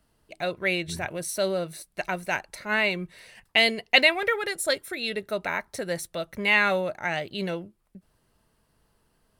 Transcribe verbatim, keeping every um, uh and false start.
outrage that was so of of that time. And and I wonder what it's like for you to go back to this book now, uh, you know,